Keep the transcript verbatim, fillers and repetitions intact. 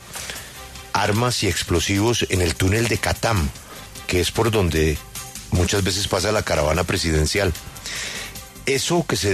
armas y explosivos en el túnel de Catam, que es por donde muchas veces pasa la caravana presidencial. Eso que se